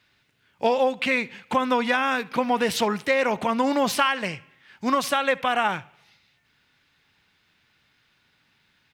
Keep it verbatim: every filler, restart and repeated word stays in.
O, o que cuando ya como de soltero, cuando uno sale, uno sale para